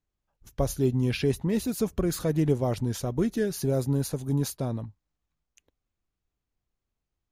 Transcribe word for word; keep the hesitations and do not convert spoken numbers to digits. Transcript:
В последние шесть месяцев происходили важные события, связанные с Афганистаном.